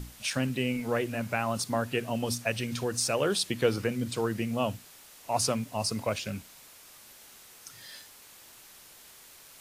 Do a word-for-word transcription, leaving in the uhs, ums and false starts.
trending right in that balanced market, almost edging towards sellers because of inventory being low? Awesome, awesome question.